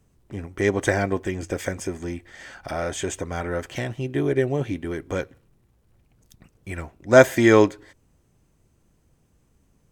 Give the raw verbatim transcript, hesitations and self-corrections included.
you know, be able to handle things defensively. Uh, it's just a matter of, can he do it and will he do it? But, you know, left field,